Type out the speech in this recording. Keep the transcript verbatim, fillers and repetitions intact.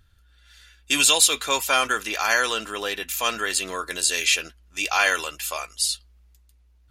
He was also co-founder of the Ireland-related fundraising organisation, the Ireland Funds.